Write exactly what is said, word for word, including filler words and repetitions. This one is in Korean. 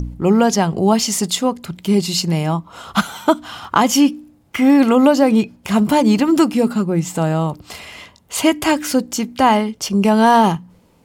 롤러장 오아시스 추억 돋게 해주시네요. 아직 그 롤러장이 간판 이름도 기억하고 있어요. 세탁소집 딸 진경아,